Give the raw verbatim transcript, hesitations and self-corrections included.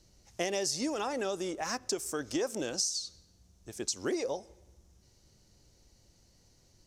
And as you and I know, the act of forgiveness, if it's real,